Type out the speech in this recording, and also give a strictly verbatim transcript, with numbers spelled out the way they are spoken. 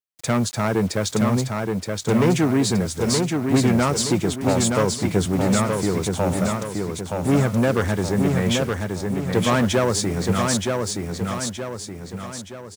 Tongues tied in testimony. Tied in testimony. The major reason is this. The major reason we do not speak as Paul spoke because we do not feel as Paul felt. We have never had his indignation. Divine jealousy has not. Divine jealousy has not.